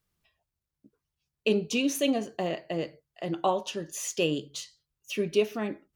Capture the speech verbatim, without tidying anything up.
inducing a, a, a, an altered state through different